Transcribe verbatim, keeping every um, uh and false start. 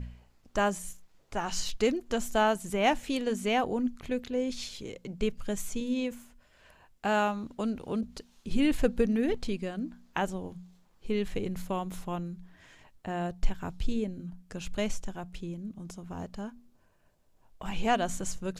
dass das stimmt, dass da sehr viele sehr unglücklich, depressiv ähm, und, und Hilfe benötigen, also Hilfe in Form von äh, Therapien, Gesprächstherapien und so weiter. Oh ja, das ist wirklich